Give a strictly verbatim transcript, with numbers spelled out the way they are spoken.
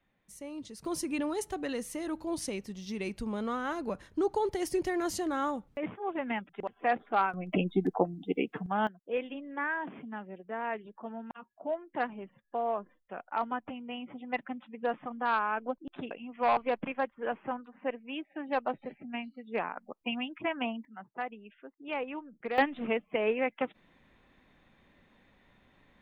conseguiram estabelecer o conceito de direito humano à água no contexto internacional. Esse movimento de acesso à água entendido como direito humano, ele nasce, na verdade, como uma contrarresposta a uma tendência de mercantilização da água que envolve a privatização dos serviços de abastecimento de água. Tem um incremento nas tarifas e aí o grande receio é que as